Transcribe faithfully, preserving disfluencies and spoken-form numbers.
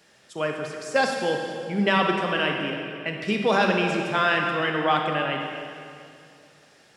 That's why if you're successful, you now become an idea. And people have an easy time throwing a rock at an idea.